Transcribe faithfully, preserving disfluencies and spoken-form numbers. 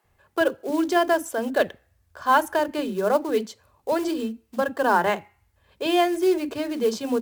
ਪਰ ਊਰਜਾ ਦਾ ਸੰਕਟ ਖਾਸ ਕਰਕੇ ਯੂਰਪ ਵਿੱਚ ਉਂਝ ਹੀ ਬਰਕਰਾਰ ਹੈ। ਏ ਐਨ ਜੀ ਵਿਖੇ ਵਿਦੇਸ਼ੀ